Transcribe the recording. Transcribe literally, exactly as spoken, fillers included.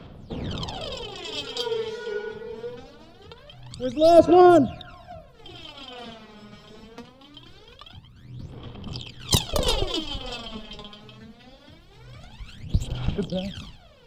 Here's the last one. Good pass.